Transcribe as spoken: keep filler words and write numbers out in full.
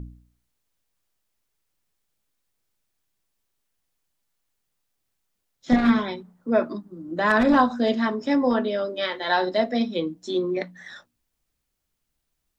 ใช่แบบอื้อหือดาวที่เราเคยทำแค่โมเดลไงแต่เราจะได้ไปเห็นจริงเนี่ย